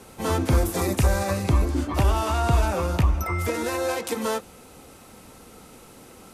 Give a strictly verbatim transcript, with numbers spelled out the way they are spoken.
My perfect life, oh, feeling like you're my